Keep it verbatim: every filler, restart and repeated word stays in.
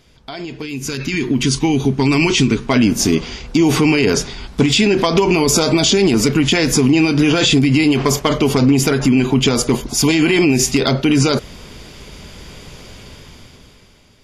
А не по инициативе участковых уполномоченных полиции и УФМС. Причины подобного соотношения заключаются в ненадлежащем ведении паспортов административных участков, своевременности актуализации